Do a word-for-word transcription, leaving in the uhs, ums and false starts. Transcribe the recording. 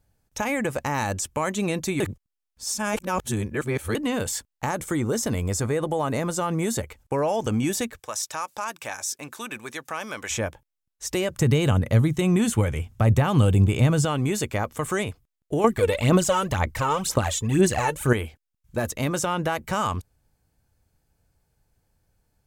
Tired of ads barging into your site opportunity for news? Ad-free listening is available on Amazon Music for all the music plus top podcasts included with your Prime membership. Stay up to date on everything newsworthy by downloading the Amazon Music app for free or go to amazon.com slash news ad free. That's amazon dot com.